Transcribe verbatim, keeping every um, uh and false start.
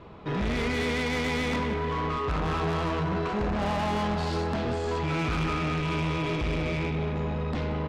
Across the sea.